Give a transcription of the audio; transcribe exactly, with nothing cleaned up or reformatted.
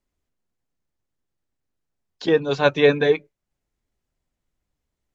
¿Quién nos atiende?